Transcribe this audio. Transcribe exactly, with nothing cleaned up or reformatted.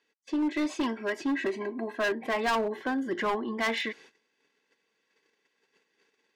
亲脂性和亲水性的部分在药物分子中应该是